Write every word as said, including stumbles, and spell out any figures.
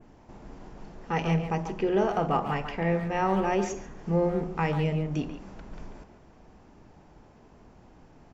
I am particular about my Caramelized Maui Onion Dip